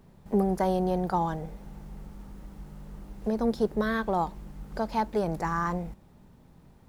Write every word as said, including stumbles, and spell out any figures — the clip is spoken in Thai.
มึงใจเย็นๆก่อนไม่ต้องคิดมากหรอกก็แค่เปลี่ยนจาน